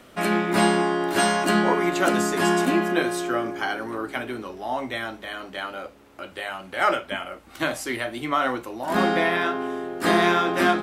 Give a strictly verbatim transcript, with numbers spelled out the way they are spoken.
Or we could try the sixteenth note strum pattern where we're kind of doing the long down, down, down, up, a down, down, up, down, up. So you have the E minor with the long down, down, down,